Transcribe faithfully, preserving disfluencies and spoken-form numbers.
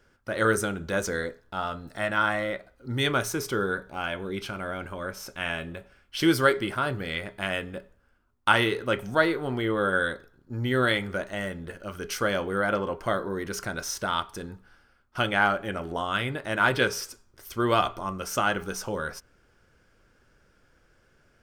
the Arizona desert. Um, and I, me and my sister, uh, were each on our own horse, and she was right behind me. And I, like, right when we were nearing the end of the trail, we were at a little part where we just kind of stopped and hung out in a line. And I just threw up on the side of this horse.